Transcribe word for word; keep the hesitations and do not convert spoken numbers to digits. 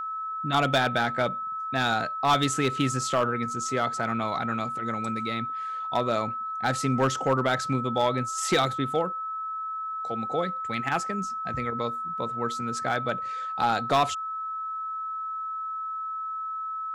not a bad backup. Uh, obviously, if he's the starter against the Seahawks, I don't know. I don't know if they're going to win the game. Although I've seen worse quarterbacks move the ball against the Seahawks before. Colt McCoy, Dwayne Haskins, I think are both both worse than this guy. But uh, Goff.